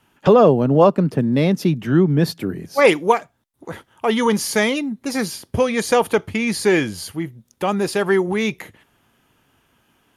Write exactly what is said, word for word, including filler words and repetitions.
Hello, and welcome to Nancy Drew Mysteries. Wait, what? Are you insane? This is pull yourself to pieces. We've done this every week.